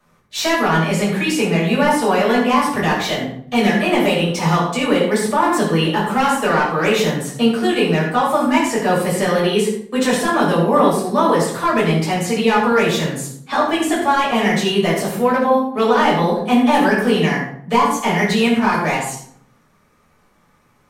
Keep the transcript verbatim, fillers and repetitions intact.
Chevron is increasing their U S oil and gas production, and they're innovating to help do it responsibly across their operations, including their Gulf of Mexico facilities, which are some of the world's lowest carbon intensity operations, helping supply energy that's affordable, reliable, and ever cleaner. That's Energy in Progress.